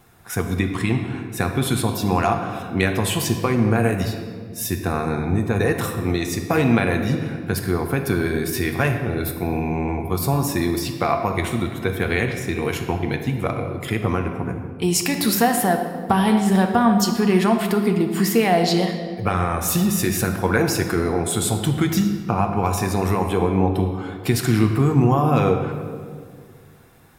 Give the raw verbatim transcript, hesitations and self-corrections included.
que ça vous déprime, c'est un peu ce sentiment-là. Mais attention, c'est pas une maladie. C'est un état d'être, mais c'est pas une maladie, parce que en fait, euh, c'est vrai, euh, ce qu'on ressent, c'est aussi par rapport à quelque chose de tout à fait réel, c'est le réchauffement climatique va créer pas mal de problèmes. Et est-ce que tout ça, ça paralyserait pas un petit peu les gens plutôt que de les pousser à agir ? Eh ben si, c'est ça le problème, c'est qu'on se sent tout petit par rapport à ces enjeux environnementaux. Qu'est-ce que je peux, moi, euh,